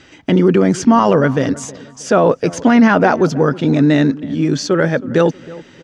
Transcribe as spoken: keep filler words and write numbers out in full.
and you were doing smaller events. So explain how that was working, and then you sort of have built